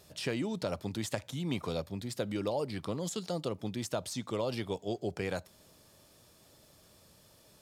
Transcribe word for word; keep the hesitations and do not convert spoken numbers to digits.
ci aiuta dal punto di vista chimico, dal punto di vista biologico, non soltanto dal punto di vista psicologico o operativo.